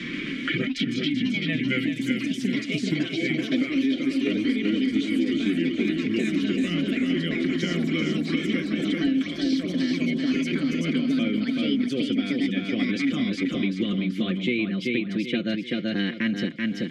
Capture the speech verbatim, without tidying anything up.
It's also about, you know, driverless cars will probably run on five G and they'll speak to each other, each other, uh, and to and to